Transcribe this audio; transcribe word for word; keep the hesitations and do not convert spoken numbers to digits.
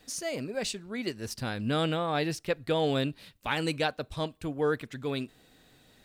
Saying, maybe I should read it this time. No, no, I just kept going. Finally got the pump to work after going